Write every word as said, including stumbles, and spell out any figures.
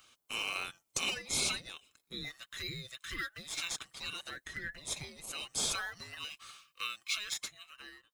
Uh, Tom Sawyer. He, the clear news just completed their clear news whole film ceremony and just tweeted out